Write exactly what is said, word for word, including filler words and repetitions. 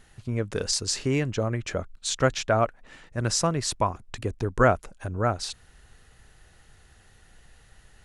Thinking of this as he and Johnny Chuck stretched out in a sunny spot to get their breath and rest.